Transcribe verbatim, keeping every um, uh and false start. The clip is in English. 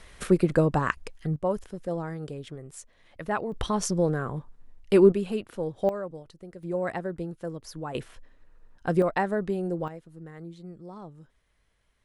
If we could go back and both fulfill our engagements, if that were possible now, it would be hateful, horrible to think of your ever being Philip's wife, of your ever being the wife of a man you didn't love.